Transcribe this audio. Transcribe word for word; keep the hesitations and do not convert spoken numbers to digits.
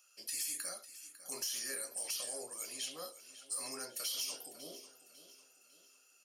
científica considera qualsevol organisme amb un antecessor comú